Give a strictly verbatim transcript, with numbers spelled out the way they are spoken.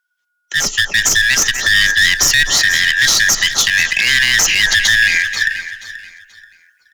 This professor is the plan, absorption and emissions which are appearing as